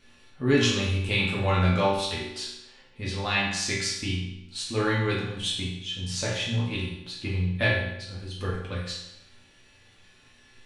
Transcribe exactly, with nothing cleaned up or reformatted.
Originally, he came from one of the Gulf states. He's lank six feet, slurring rhythm of speech, and sectional idioms giving evidence of his birthplace.